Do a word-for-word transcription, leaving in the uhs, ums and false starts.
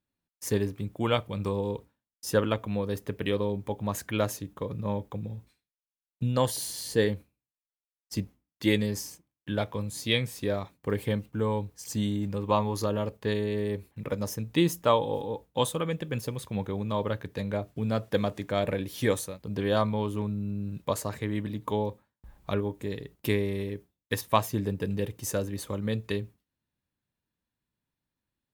se desvincula cuando se habla como de este periodo un poco más clásico, ¿no? Como, no sé si tienes la conciencia, por ejemplo, si nos vamos al arte renacentista o, o solamente pensemos como que una obra que tenga una temática religiosa, donde veamos un pasaje bíblico, algo que, que es fácil de entender quizás visualmente.